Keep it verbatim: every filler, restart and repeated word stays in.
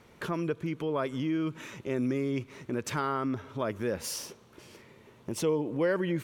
come to people like you and me in a time like this. And so wherever you